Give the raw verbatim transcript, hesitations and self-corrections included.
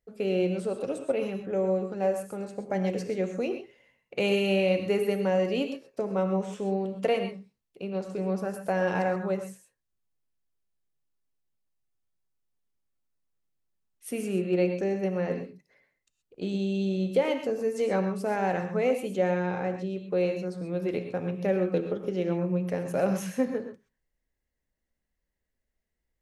Que nosotros, por ejemplo, con las con los compañeros que yo fui, eh, desde Madrid tomamos un tren y nos fuimos hasta Aranjuez. Sí, sí, directo desde Madrid. Y ya entonces llegamos a Aranjuez y ya allí pues nos fuimos directamente al hotel porque llegamos muy cansados.